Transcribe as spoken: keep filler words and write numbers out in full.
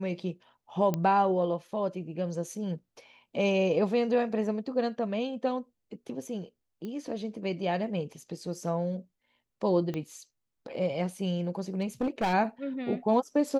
meio que roubar o holofote, digamos assim. É, eu venho de uma empresa muito grande também, então, tipo assim, isso a gente vê diariamente. As pessoas são podres. É, é assim, não consigo nem explicar o Uhum. quão as pessoas